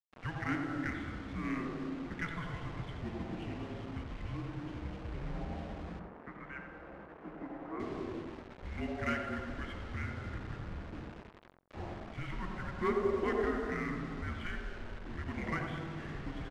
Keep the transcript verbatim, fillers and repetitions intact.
Jo crec que aquestes, eh, aquestes dos cents cinquanta persones que tenim no crec que poguessin fer si és una activitat maca que